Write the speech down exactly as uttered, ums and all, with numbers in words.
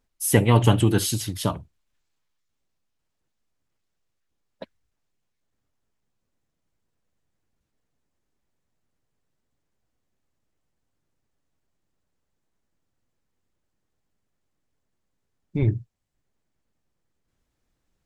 想要专注的事情上。嗯